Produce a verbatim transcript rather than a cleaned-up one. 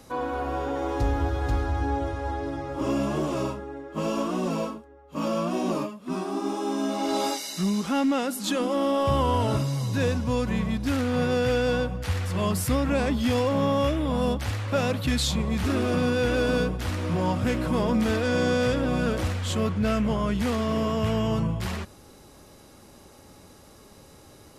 روحم از جام دل بریده، تا ثریا پر کشیده، ماه کامل شد نمایان.